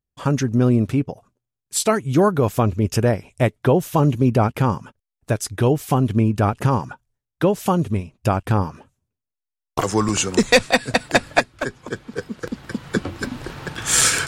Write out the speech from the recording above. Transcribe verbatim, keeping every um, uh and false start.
one hundred million people. Start your GoFundMe today at go fund me dot com. That's go fund me dot com. go fund me dot com. Evolution.